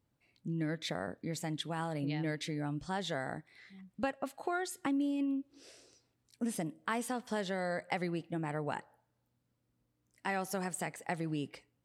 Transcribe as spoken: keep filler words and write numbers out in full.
nurture your sensuality, yeah. nurture your own pleasure. Yeah. But of course, I mean, listen, I self-pleasure every week, no matter what. I also have sex every week,